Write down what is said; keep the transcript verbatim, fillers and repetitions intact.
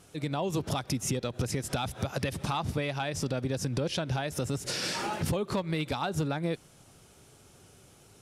genauso praktiziert, ob das jetzt Dev Pathway heißt oder wie das in Deutschland heißt, das ist vollkommen egal, solange